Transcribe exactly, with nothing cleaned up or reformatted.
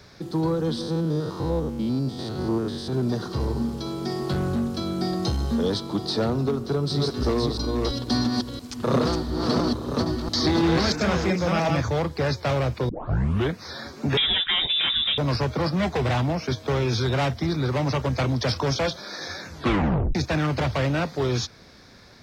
Tu eres el mejor, tú eres el mejor. Escuchando el transistor. Sí, no están haciendo nada mejor que a esta hora todo. Nosotros no cobramos, esto es gratis, les vamos a contar muchas cosas. Si están en otra faena, pues...